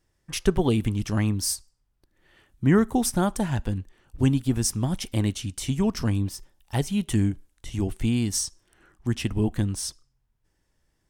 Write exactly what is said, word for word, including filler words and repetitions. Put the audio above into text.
to believe in your dreams. Miracles start to happen when you give as much energy to your dreams as you do to your fears. Richard Wilkins.